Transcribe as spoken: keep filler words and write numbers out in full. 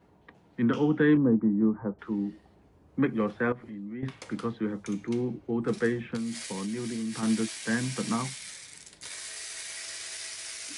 In the old day, maybe you have to make yourself in risk because you have to do older patients for newly implanted stent, but now